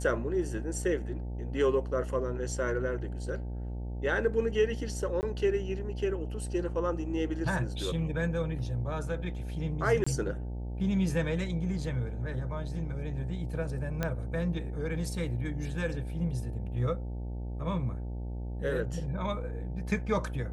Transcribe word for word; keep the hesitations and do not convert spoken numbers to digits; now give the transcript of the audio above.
Sen bunu izledin, sevdin. Diyaloglar falan vesaireler de güzel. Yani bunu gerekirse on kere, yirmi kere, otuz kere falan dinleyebilirsiniz Ha, diyor. şimdi ben de onu diyeceğim. Bazıları diyor ki film izlemek, Aynısını. film izlemeyle İngilizce mi öğrenir veya yabancı dil mi öğrenir diye itiraz edenler var. Ben de öğrenilseydi diyor yüzlerce film izledim diyor. Tamam mı? Evet. Ee, ama bir tık yok diyor.